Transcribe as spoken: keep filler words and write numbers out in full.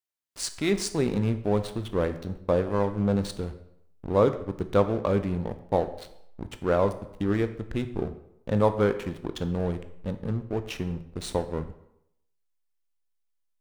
Scarcely any voice was raised in favour of a minister, loaded with the double odium of faults which roused the fury of the people, and of virtues which annoyed and importuned the sovereign.